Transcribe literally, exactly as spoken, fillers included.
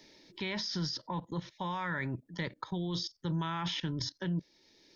gases of the firing that caused the Martians in